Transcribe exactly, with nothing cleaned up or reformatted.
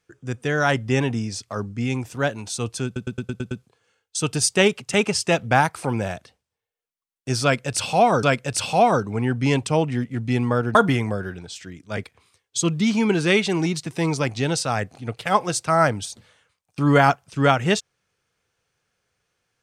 that their identities are being threatened. So to so to take take a step back from that is like it's hard. Like it's hard when you're being told you're you're being murdered, are being murdered in the street. Like so, dehumanization leads to things like genocide. You know, countless times throughout throughout history.